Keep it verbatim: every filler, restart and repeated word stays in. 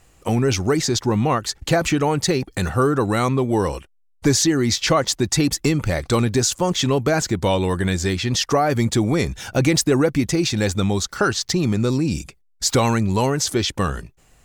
Owner's racist remarks captured on tape and heard around the world. The series charts the tape's impact on a dysfunctional basketball organization striving to win against their reputation as the most cursed team in the league. Starring Lawrence Fishburne.